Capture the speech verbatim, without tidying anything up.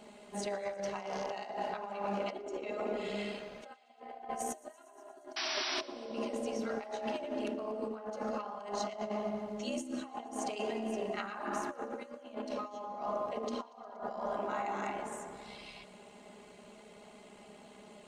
stereotype that I won't even get into. But, so that was because these were educated people who went to college, and these kind of statements and acts were really intolerable, intolerable in my eyes.